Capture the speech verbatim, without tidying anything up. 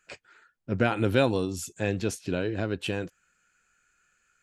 about novellas and just, you know, have a chance